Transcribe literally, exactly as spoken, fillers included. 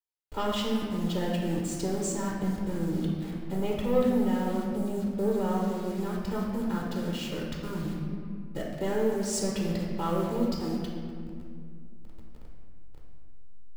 Caution and judgment still sat enthroned, and they told him no, and knew full well he would not tell him after a short time, that failure was certain to follow the attempt